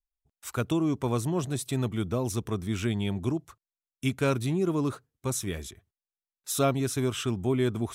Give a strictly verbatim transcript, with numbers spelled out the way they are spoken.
в которую по возможности наблюдал за продвижением групп и координировал их по связи. Сам я совершил более двухсот